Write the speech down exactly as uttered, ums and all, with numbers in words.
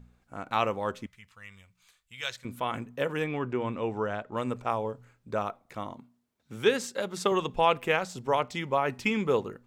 uh, out of R T P Premium. You guys can find everything we're doing over at run the power dot com. This episode of the podcast is brought to you by Team Builder.